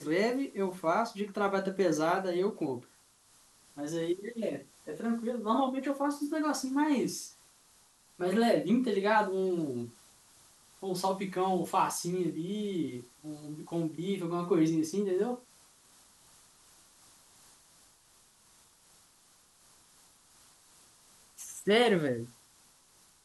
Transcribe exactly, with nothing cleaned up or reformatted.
leve, eu faço. Dia que o trabalho tá pesado, aí eu compro. Mas aí é, é tranquilo. Normalmente eu faço uns negocinhos mais, mais levinho, tá ligado? Um, um salpicão facinho ali, um, com bife, alguma coisinha assim, entendeu? Sério, velho?